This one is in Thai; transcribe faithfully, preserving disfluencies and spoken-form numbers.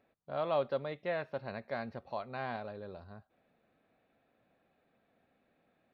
แล้วเราจะไม่แก้สถานการณ์เฉพาะหน้าอะไรเลยเหรอฮะ